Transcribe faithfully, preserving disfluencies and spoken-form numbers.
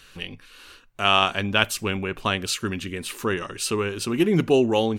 Uh, and that's when we're playing a scrimmage against Freo. So we're, so we're getting the ball rolling